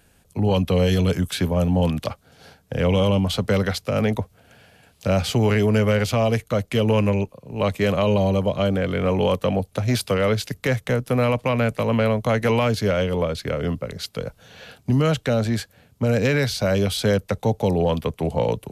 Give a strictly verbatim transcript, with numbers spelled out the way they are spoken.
luonto ei ole yksi vain monta. Ei ole olemassa pelkästään niin kuin tämä suuri universaali, kaikkien luonnonlakien alla oleva aineellinen luonto, mutta historiallisesti kehkeytyneellä planeetalla meillä on kaikenlaisia erilaisia ympäristöjä. Niin myöskään siis meidän edessä ei ole se, että koko luonto tuhoutuu.